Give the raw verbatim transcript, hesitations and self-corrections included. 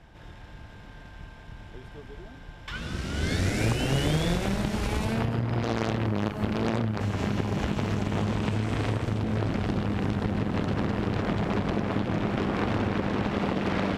Are you still videoing?